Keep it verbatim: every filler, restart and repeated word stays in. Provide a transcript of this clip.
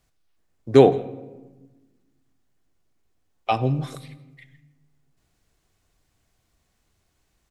どう？あ、ほんま。